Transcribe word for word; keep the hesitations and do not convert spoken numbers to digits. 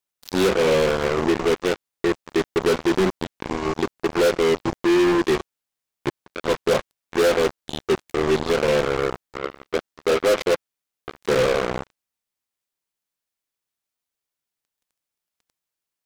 dire euh, oui, on va dire des problèmes de monde, les problèmes de boulot, des affaires qui peuvent venir euh, vers la vache.